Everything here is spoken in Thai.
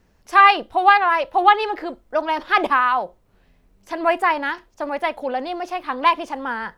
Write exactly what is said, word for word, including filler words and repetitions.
ใช่เพราะว่าอะไรเพราะว่านี่มันคือโรงแรมห้าดาวฉันไว้ใจนะฉันไว้ใจคุณแล้วนี่ไม่ใช่ครั้งแรกที่ฉันมา